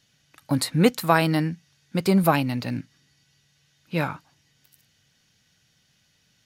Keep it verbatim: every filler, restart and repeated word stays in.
und mitweinen mit den Weinenden. Ja.